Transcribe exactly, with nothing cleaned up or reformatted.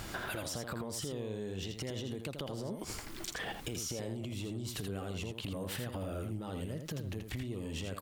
Alors ça a commencé, euh, j'étais âgé de quatorze ans et c'est un illusionniste de la région qui m'a offert euh, une marionnette. Depuis, euh, j'ai